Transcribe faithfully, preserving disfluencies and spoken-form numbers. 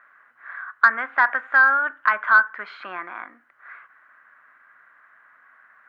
On this episode, I talked with Shannon.